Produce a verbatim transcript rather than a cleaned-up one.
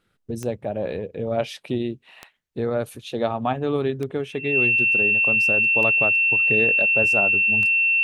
Pois é, cara, eu eu acho que eu eh, chegava mais dolorido do que eu cheguei hoje do treino, quando saía do polo aquático, porque é pesado, muito